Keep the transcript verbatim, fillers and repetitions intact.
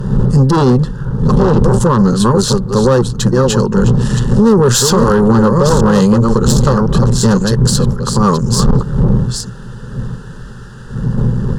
Indeed, the whole performance was a delight to the children, and they were sorry when a bell rang and put a stop to the antics of the clowns.